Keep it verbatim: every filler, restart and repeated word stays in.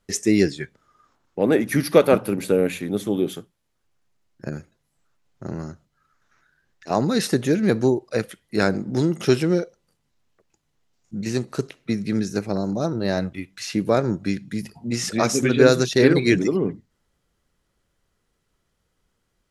desteği yazıyor. Bana iki üç kat arttırmışlar her şeyi. Nasıl oluyorsa. Evet. Ama ama işte diyorum ya bu yani bunun çözümü bizim kıt bilgimizde falan var mı? Yani bir, bir şey var mı? Bir, bir, biz aslında biraz da şeye mi girdik?